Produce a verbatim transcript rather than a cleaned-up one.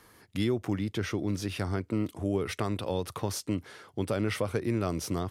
Geopolitische Unsicherheiten, hohe Standortkosten und eine schwache Inlandsnachfrage